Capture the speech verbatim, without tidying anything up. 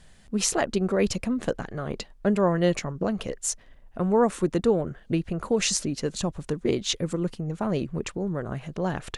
We slept in greater comfort that night, under our inertron blankets, and were off with the dawn, leaping cautiously to the top of the ridge overlooking the valley which Wilma and I had left.